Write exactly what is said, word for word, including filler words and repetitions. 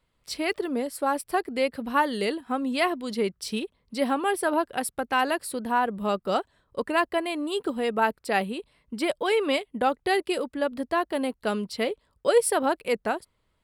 क्षेत्रमे स्वास्थक देखभाल लेल हम इएह बुझैत छी जे हमरसभक अस्पतालक सुधार भऽ कऽ ओकरा कने नीक होयबाक चाही जे ओहिमे डॉक्टर के उपलब्धता कने कम छै ओहिसभक एतय